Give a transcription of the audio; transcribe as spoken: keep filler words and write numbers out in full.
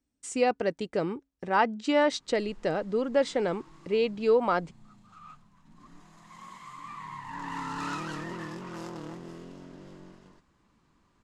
स्य प्रतीकं राज्यशञ्चलित दूरदर्शनं रेडियो माध्य